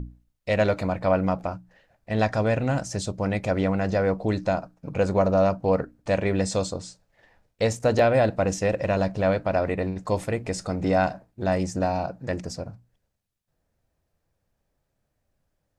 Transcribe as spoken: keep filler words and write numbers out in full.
Era lo que marcaba el mapa. En la caverna se supone que había una llave oculta resguardada por terribles osos. Esta llave, al parecer, era la clave para abrir el cofre que escondía la isla del tesoro.